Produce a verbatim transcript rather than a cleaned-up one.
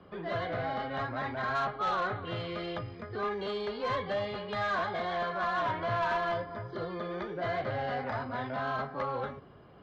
ரமண போற்றி துணியத ஞான வாழ்ந்தால் சுந்தர ரமண போற்றி.